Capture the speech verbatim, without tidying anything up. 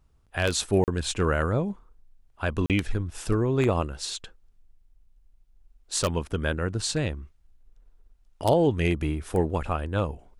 As for Mister Arrow, I believe him thoroughly honest. Some of the men are the same. All may be, for what I know.